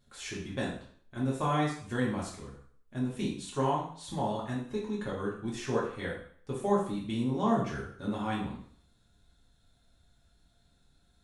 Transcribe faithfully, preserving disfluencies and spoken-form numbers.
should be bent, and the thighs very muscular, and the feet strong, small, and thickly covered with short hair, the forefeet being larger than the hind one.